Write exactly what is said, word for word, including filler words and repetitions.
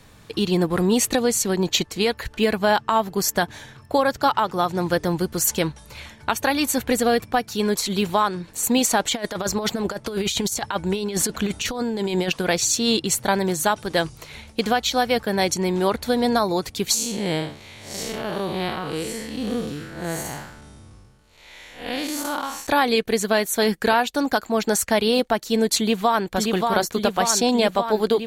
Ирина Бурмистрова. Сегодня четверг, первое августа. Коротко о главном в этом выпуске. Австралийцев призывают покинуть Ливан. СМИ сообщают о возможном готовящемся обмене заключенными между Россией и странами Запада. И два человека найдены мертвыми на лодке в Сирии. Австралия призывает своих граждан как можно скорее покинуть Ливан, поскольку Ливан, растут Ливан, опасения Ливан, по поводу